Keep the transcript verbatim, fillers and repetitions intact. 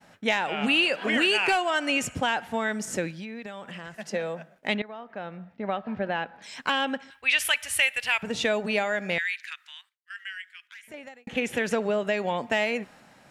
Yeah, uh, we we, we go on these platforms so you don't have to. And you're welcome. You're welcome for that. Um, we just like to say at the top of the show, we are a married couple. We're a married couple. I say that in case there's a will they, won't they.